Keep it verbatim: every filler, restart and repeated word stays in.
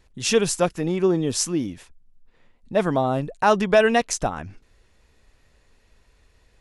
You should have stuck the needle in your sleeve. Never mind, I'll do better next time.